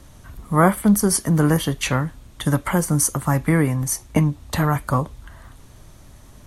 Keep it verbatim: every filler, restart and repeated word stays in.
References in the literature to the presence of Iberians in Tarraco